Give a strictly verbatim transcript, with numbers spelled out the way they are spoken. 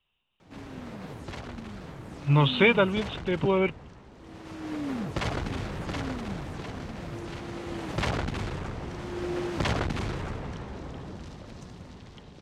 No sé, tal vez te pudo haber...